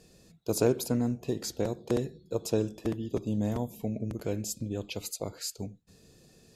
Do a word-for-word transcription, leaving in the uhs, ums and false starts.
Der selbsternannte Experte erzählte wieder die Mär vom unbegrenzten Wirtschaftswachstum.